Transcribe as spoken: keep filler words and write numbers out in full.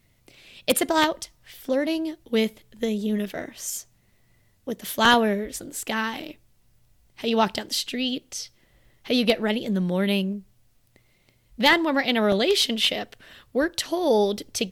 It's about flirting with the universe, with the flowers and the sky, how you walk down the street, how you get ready in the morning. Then when we're in a relationship, we're told to